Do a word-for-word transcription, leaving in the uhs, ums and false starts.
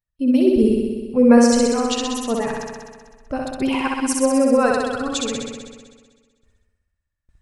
He may be. We must take our chance for that. But we have his royal word to the contrary.